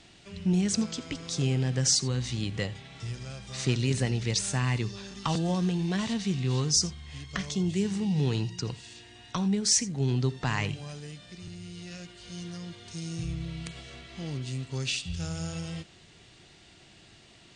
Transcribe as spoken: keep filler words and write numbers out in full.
mesmo que pequena, da sua vida. Feliz aniversário ao homem maravilhoso a quem devo muito, ao meu segundo pai. Com alegria que não tem onde encostar.